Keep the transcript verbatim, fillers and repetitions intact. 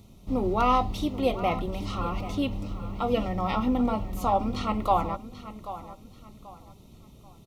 หนูว่าพี่เปลี่ยนแบบดีไหมคะที่เอาอย่างน้อยๆเอาให้มันมาซ้อมทันก่อนนะ